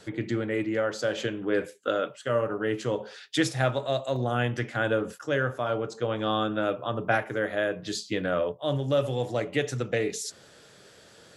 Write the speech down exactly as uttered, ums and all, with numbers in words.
We could do an A D R session with uh, Scarlett or Rachel, just have a, a line to kind of clarify what's going on uh, on the back of their head, just, you know, on the level of like, get to the base.